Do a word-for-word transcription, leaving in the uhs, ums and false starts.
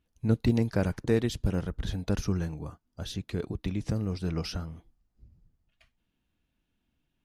No tienen caracteres para representar su lengua, así que utilizan los de los Han.